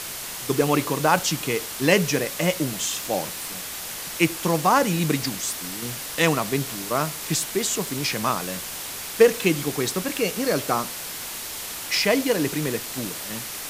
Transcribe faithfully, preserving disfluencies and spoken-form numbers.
Dobbiamo ricordarci che leggere è uno sforzo e trovare i libri giusti è un'avventura che spesso finisce male. Perché dico questo? Perché in realtà scegliere le prime letture